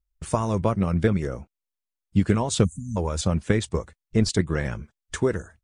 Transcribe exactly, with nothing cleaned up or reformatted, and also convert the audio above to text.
follow button on Vimeo. You can also follow us on Facebook, Instagram, Twitter,